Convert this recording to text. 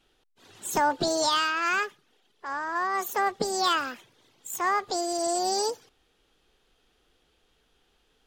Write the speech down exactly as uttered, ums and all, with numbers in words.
Sophia, oh Sophia, Sophie.